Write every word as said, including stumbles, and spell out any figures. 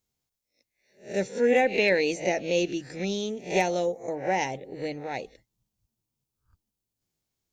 The fruit are berries that may be green, yellow, or red when ripe.